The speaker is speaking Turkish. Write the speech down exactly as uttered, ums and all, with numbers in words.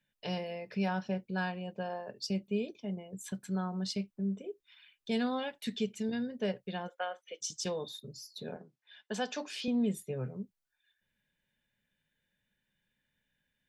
e, kıyafetler ya da şey değil, hani satın alma şeklim değil. Genel olarak tüketimimi de biraz daha seçici olsun istiyorum. Mesela çok film izliyorum.